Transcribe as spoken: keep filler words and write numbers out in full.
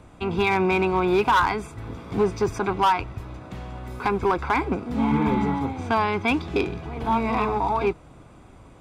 Being here and meeting all you guys was just sort of like creme de la creme. Yeah, exactly. So thank you. We love you.